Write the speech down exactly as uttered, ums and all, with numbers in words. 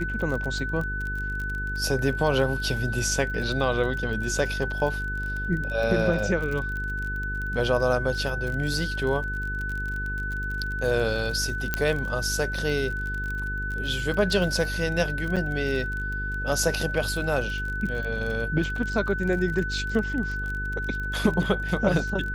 et tout, t'en as pensé quoi? Ça dépend, j'avoue qu'il y avait des sacrés... Non, j'avoue qu'il y avait des sacrés profs. Quelle euh... matière, genre? Bah genre dans la matière de musique, tu vois. Euh, c'était quand même un sacré... Je vais pas te dire une sacrée énergumène, mais un sacré personnage. Euh... Mais je peux te raconter une anecdote, tu peux. Ouais, vas-y.